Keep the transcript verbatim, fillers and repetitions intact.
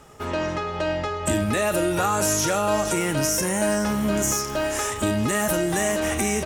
You never lost your innocence. You never let it